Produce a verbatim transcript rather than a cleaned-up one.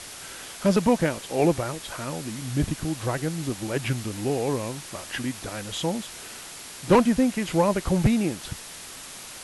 has a book out all about how the mythical dragons of legend and lore are actually dinosaurs. Don't you think it's rather convenient?